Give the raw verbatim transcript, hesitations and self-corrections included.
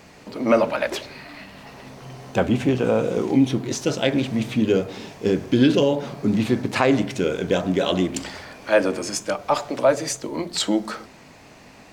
Männerballett. Ja, wie viel äh, Umzug ist das eigentlich? Wie viele äh, Bilder und wie viele Beteiligte werden wir erleben? Also das ist der achtunddreißigste Umzug.